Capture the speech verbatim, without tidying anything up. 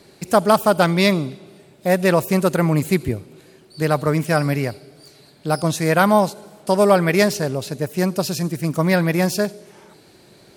Esta plaza también es de los ciento tres municipios de la provincia de Almería. La consideramos todos los almerienses, los setecientos sesenta y cinco mil almerienses,